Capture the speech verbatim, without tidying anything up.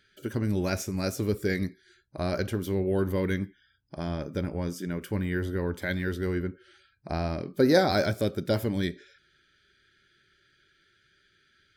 It's becoming less and less of a thing uh, in terms of award voting uh, than it was, you know, twenty years ago or ten years ago even. Uh, but yeah, I, I thought that definitely